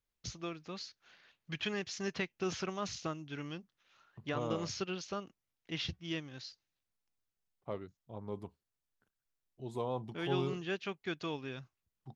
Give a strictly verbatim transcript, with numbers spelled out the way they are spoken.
Doritos. Bütün hepsini tek de ısırmazsan dürümün, yandan Ha, ısırırsan eşit yiyemiyorsun. tabii anladım. O zaman bu Öyle konu olunca çok kötü oluyor. bu